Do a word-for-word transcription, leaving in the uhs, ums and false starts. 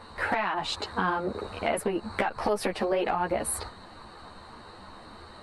crashed um, as we got closer to late August.